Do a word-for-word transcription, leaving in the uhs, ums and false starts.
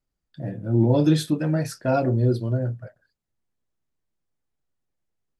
É, em Londres tudo é mais caro mesmo, né, pai?